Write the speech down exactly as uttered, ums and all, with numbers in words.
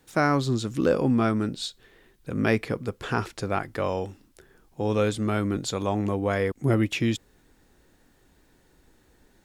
thousands of little moments that make up the path to that goal. All those moments along the way where we choose